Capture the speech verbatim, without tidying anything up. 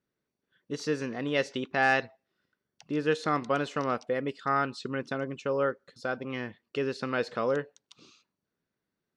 This is an N E S D-pad. These are some buttons from a Famicom Super Nintendo controller because I think it gives it some nice color.